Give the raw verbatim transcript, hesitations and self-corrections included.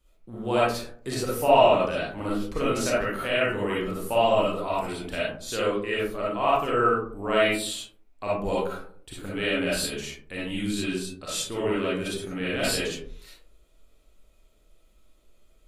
what is the fallout of that? I'm going to put it in a separate category, but the fallout of the author's intent. So if an author writes a book to convey a message and uses a story like this to convey a message,